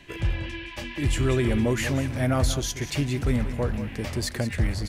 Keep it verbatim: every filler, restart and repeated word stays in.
It's really emotionally and also strategically important that this country is